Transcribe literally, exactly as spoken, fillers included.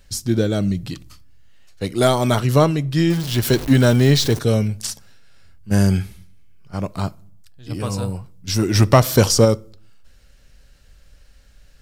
décidé d'aller à McGill. Fait que là, en arrivant à McGill, j'ai fait une année, j'étais comme, man, I don't, I, J'aime yo, pas ça. Je, je veux pas faire ça